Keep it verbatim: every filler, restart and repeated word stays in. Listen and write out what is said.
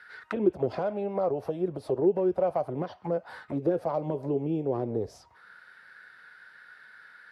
كلمة محامي معروفة، يلبس الروبة ويترافع في المحكمة يدافع عن المظلومين وعن الناس.